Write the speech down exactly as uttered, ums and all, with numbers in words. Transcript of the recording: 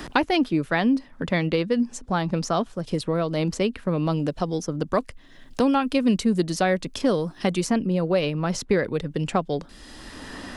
"I thank you, friend," returned David, supplying himself, like his royal namesake, from among the pebbles of the brook. "Though not given to the desire to kill, had you sent me away, my spirit would have been troubled."